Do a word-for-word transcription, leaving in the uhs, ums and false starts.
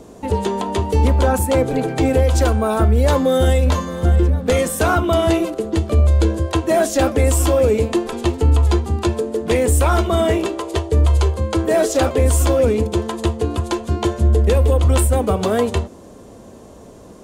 E pra sempre irei te amar, minha mãe. Bença, mãe, Deus te abençoe. Bença, mãe, Deus te abençoe. Eu vou pro samba, mãe.